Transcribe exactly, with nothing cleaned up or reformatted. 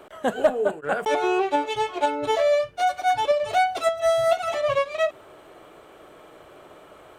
Oh, that's...